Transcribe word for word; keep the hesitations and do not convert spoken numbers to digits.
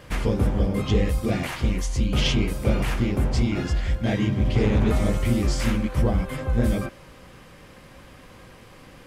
Full of all jet black, can't see shit, but I feel the tears. Not even caring if my peers see me cry, then I